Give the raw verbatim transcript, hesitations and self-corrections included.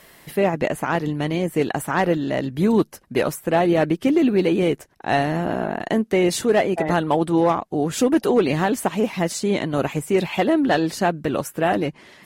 ارتفاع بأسعار المنازل، أسعار البيوت بأستراليا بكل الولايات. آه، أنت شو رأيك بهالموضوع وشو بتقولي؟ هل صحيح هالشي أنه رح يصير حلم للشاب الأسترالي